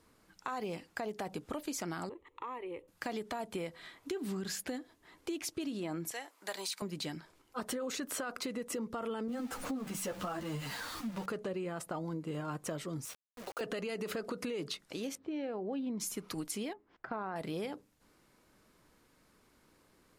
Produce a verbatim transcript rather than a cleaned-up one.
Are calitate profesională, are calitate de vârstă, de experiență, dar nici cum de gen. Ați reușit să accedeți în Parlament? Cum vi se pare bucătăria asta unde ați ajuns? Bucătăria de făcut legi. Este o instituție care